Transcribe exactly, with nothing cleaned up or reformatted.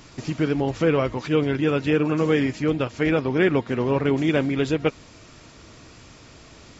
O municipio de Monfero acogió en el día de ayer una nueva edición da Feira do Grelo que logró reunir a miles de personas